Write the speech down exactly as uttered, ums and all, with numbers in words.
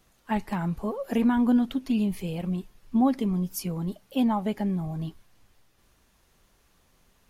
Al campo rimangono tutti gli infermi, molte munizioni e nove cannoni.